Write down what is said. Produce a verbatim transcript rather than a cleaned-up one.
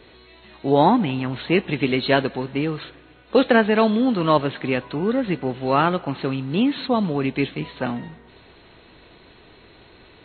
O homem é um ser privilegiado por Deus, por trazer ao mundo novas criaturas e povoá-lo com seu imenso amor e perfeição.